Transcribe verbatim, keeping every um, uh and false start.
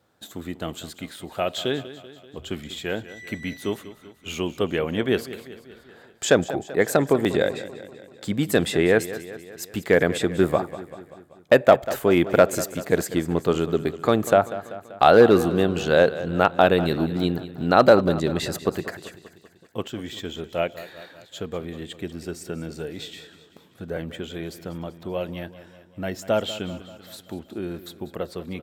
Witam wszystkich słuchaczy, oczywiście kibiców żółto-biało-niebieskich. Przemku, jak sam powiedziałeś, kibicem się jest, spikerem się bywa. Etap twojej pracy spikerskiej w motorze dobiegł końca, ale rozumiem, że na arenie Lublin nadal będziemy się spotykać. Oczywiście, że tak. Trzeba wiedzieć, kiedy ze sceny zejść. Wydaje mi się, że jestem aktualnie najstarszym współ, współpracownikiem